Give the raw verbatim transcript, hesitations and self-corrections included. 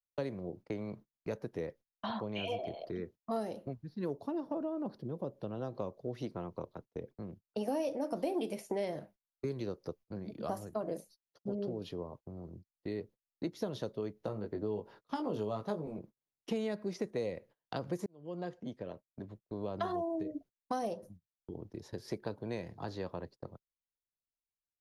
ふたりも保険やってて、そこに預けて、はい。もう別にお金払わなくてもよかったな、なんかコーヒーかなんか買って、うん、意外、なんか便利ですね。便利だったのに、あ助かる。の当時は。うん、で、で、ピサのシャトー行ったんだけど、彼女は多分、倹約してて、あ、別に登んなくていいからって僕はあ登って、あ、はい。そうで、せせっかくね、アジアから来たから。